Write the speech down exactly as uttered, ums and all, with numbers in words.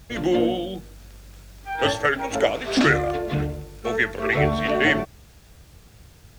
Bull. Das fällt uns gar nicht schwer, wo wir bringen sie leben.